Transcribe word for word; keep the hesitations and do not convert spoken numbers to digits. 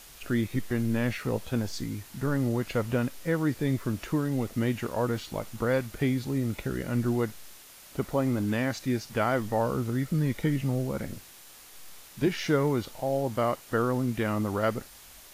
here in Nashville, Tennessee, during which I've done everything from touring with major artists like Brad Paisley and Carrie Underwood to playing the nastiest dive bars or even the occasional wedding. This show is all about barreling down the rabbit